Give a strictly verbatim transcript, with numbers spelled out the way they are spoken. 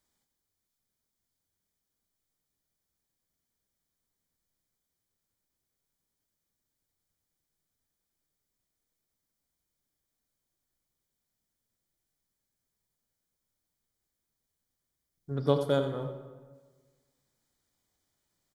بالظبط فعلا اه.